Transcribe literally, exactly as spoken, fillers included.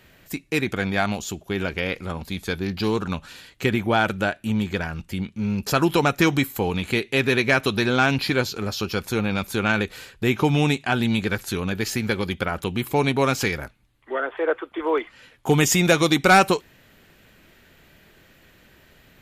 Sì, e riprendiamo su quella che è la notizia del giorno che riguarda i migranti. Mm, saluto Matteo Biffoni, che è delegato dell'Anciras, l'Associazione Nazionale dei Comuni all'Immigrazione, ed è sindaco di Prato. Biffoni, buonasera. Buonasera a tutti voi. Come sindaco di Prato